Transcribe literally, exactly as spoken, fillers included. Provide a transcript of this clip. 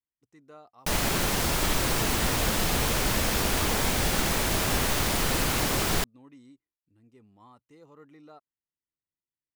ಮಾಡ್ತಿದ್ದ ಆ ನೋಡಿ ನಂಗೆ ಮಾತೇ ಹೊರಡ್ಲಿಲ್ಲ.